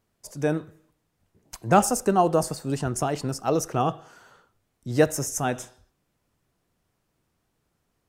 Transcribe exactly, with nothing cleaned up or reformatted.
Denn das ist genau das, was für dich ein Zeichen ist. Alles klar, jetzt ist Zeit,